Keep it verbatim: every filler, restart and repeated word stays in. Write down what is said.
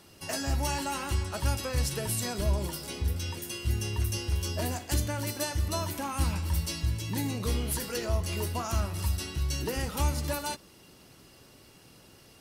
Él vuela a través del cielo. Él está libre, flota, ningún se preocupa. Lejos de la